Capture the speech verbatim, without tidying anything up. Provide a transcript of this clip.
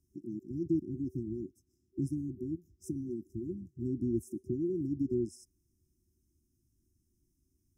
Like, I did everything right. Is there a bug somewhere occurring? Maybe it's the carrier, maybe there's